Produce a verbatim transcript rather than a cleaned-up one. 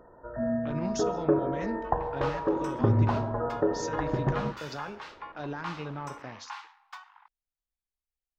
En un segon moment, en època gòtica, s'edificà un casal a l'angle nord-est.